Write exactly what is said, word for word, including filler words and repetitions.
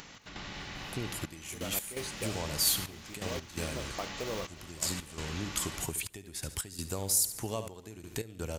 contre des Juifs durant la Seconde Guerre mondiale. Le Brésil veut en outre profiter de sa présidence pour aborder le thème de la